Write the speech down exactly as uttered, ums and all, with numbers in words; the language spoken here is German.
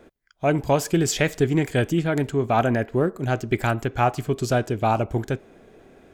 Eugen Proskil ist Chef der Wiener Kreativagentur Wada Network und hat die bekannte Partyfotoseite wada punkt at.